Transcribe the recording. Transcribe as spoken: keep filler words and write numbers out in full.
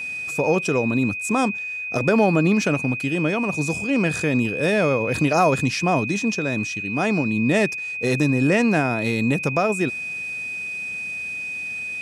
הופעות של האומנים עצמם, הרבה מהאומנים שאנחנו מכירים היום, אנחנו זוכרים איך נראה, או איך נראה, או איך נשמע האודישן שלהם, שירי מימון, נינט, עדן אלנה, נטע ברזיל.